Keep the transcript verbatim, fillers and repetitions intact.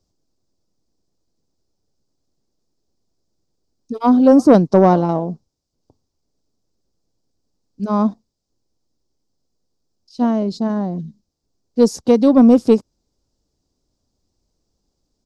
เนาะเรื่องส่วนตัวเราเนาะใช่ใช่คือสเกดูมันไม่ฟิก